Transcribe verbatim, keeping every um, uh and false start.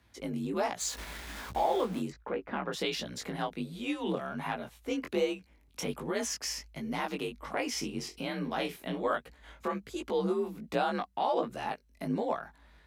in the U S. All of these great conversations can help you learn how to think big, take risks, and navigate crises in life and work from people who've done all of that and more.